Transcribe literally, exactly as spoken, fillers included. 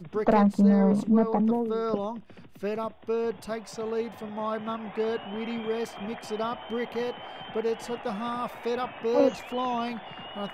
Brickhead's there as well at the furlong. Fed Up Bird takes the lead from My Mum Gert. Witty Rest, Mix It Up, Brickhead, but it's at the half. Fed Up Bird's flying.